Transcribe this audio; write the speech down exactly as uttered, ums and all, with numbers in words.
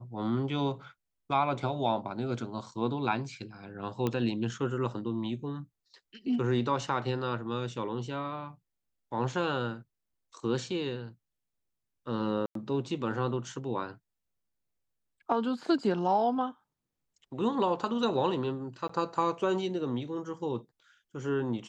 我们就拉了条网，把那个整个河都拦起来，然后在里面设置了很多迷宫，就是一到夏天呢，什么小龙虾、黄鳝、河蟹，嗯、都基本上都吃不完。哦，就自己捞吗？不用捞，它都在网里面，它它它钻进那个迷宫之后，就是你